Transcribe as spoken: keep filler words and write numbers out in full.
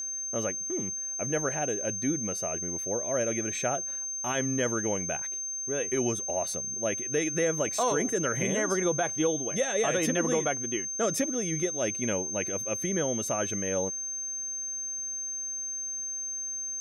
And I was like, hmm, I've never had a, a dude massage me before. All right, I'll give it a shot. I'm never going back. Really? It was awesome. Like, they, they have, like, strength oh, in their hands. You're never going to go back the old way. Yeah, yeah. I thought you're never going back to the dude. No, typically you get, like, you know, like a, a female massage a male.